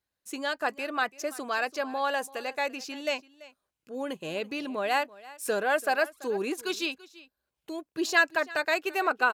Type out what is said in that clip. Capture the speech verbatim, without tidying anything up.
मिक्सिंगाखातीर मातशें सुमाराचें मोल आसतलें काय दिशिल्लें, पूण हें बिल म्हळ्यार सरळसरळ चोरीच कशी. तूं पिश्यांत काडटा काय कितें म्हाका?